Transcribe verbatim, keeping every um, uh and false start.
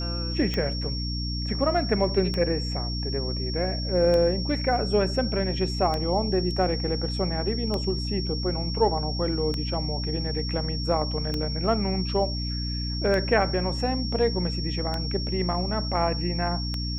Sì, certo. Sicuramente molto interessante, devo dire. Eh, in quel caso è sempre necessario, onde evitare che le persone arrivino sul sito e poi non trovano quello, diciamo, che viene reclamizzato nel- nell'annuncio, eh, che abbiano sempre, come si diceva anche prima, una pagina